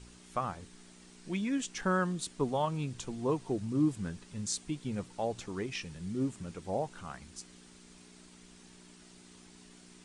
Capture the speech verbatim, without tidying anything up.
five. We use terms belonging to local movement in speaking of alteration and movement of all kinds.